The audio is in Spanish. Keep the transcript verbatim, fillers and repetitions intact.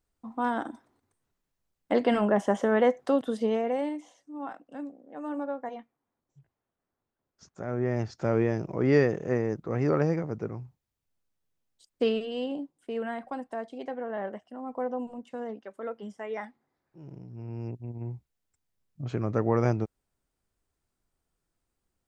Joa, el que nunca se hace ver eres tú, tú sí eres. Joa, em, yo mejor me quedo callada. Está bien, está bien. Oye, eh, ¿tú has ido al eje cafetero? Sí, fui una vez cuando estaba chiquita, pero la verdad es que no me acuerdo mucho de qué fue lo que hice allá. Mm, no, si no te acuerdas, entonces.